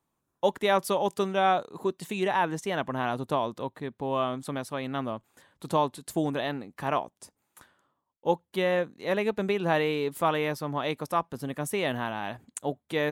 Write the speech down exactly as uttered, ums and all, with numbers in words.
Och det är alltså åttahundrasjuttiofyra ädelstenar på den här totalt. Och på, som jag sa innan då, totalt tvåhundraen karat. Och eh, jag lägger upp en bild här i fall er som har Acast-appen så ni kan se den här. här. Och eh,